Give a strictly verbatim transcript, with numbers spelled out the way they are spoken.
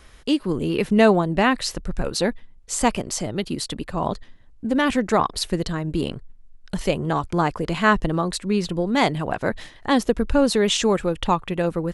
Equally, if no one backs the proposer, seconds him it used to be called, the matter drops for the time being. A thing not likely to happen amongst reasonable men, however, as the proposer is sure to have talked it over with